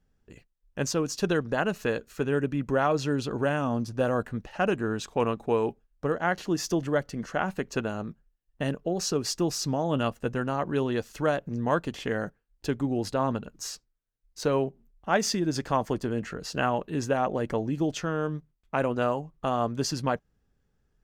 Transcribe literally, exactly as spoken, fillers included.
And so it's to their benefit for there to be browsers around that are competitors, quote unquote, but are actually still directing traffic to them and also still small enough that they're not really a threat in market share to Google's dominance. So I see it as a conflict of interest. Now, is that like a legal term? I don't know. Um, this is my